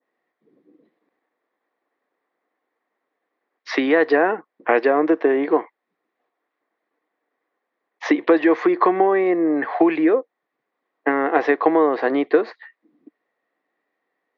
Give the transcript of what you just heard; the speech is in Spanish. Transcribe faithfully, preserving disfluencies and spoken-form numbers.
Sí, allá, allá donde te digo. Sí, pues yo fui como en julio, ah, hace como dos añitos.